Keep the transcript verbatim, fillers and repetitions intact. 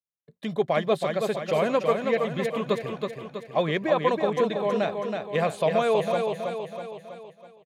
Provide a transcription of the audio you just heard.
ବ୍ୟକ୍ତିଙ୍କୁ ପାଇବା ସକାଶେ ଚୟନ ପ୍ରକ୍ରିୟାଟି ବିସ୍ତୃତ ଥିଲା। ଆଉ ଏବେ ଆପଣ କହୁଛନ୍ତି କଣ ନା ଏହା ସମୟ ଓ